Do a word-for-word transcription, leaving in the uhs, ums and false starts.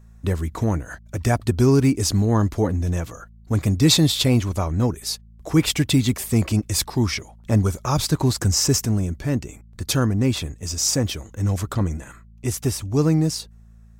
At every corner, adaptability is more important than ever. When conditions change without notice, quick strategic thinking is crucial. And with obstacles consistently impending, determination is essential in overcoming them. It's this willingness